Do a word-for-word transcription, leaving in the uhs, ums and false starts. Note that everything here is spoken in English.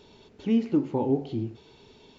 please look for Okey